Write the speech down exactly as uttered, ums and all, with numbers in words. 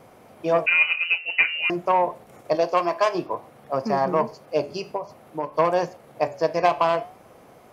y otro electromecánico, o sea, uh-huh. los equipos, motores, etcétera, para